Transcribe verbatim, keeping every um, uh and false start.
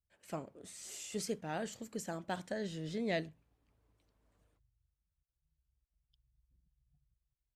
Enfin, je sais pas, je trouve que c'est un partage génial.